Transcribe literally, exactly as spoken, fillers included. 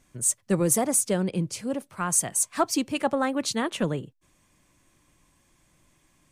The Rosetta Stone intuitive process helps you pick up a language naturally.